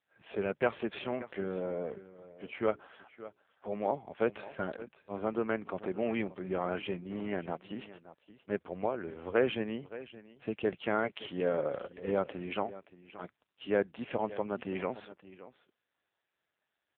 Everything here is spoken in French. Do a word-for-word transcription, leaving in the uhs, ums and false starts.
c'est la perception que, que tu as. Pour moi, en fait, un, dans un domaine, quand tu es bon, oui, on peut dire un génie, un artiste, mais pour moi, le vrai génie, c'est quelqu'un qui euh, est intelligent, qui a différentes formes d'intelligence,